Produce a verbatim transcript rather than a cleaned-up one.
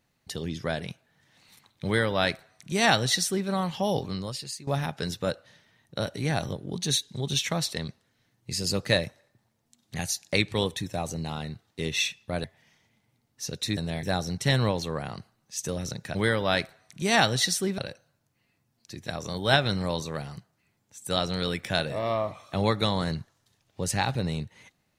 until he's ready. And we were like, yeah, let's just leave it on hold and let's just see what happens. But uh, yeah, we'll just we'll just trust him. He says, okay. That's April of two thousand nine-ish, right? So two, and there, two thousand ten rolls around. Still hasn't come. We were like, yeah, let's just leave it. two thousand eleven rolls around. Still hasn't really cut it. Oh. And we're going, what's happening?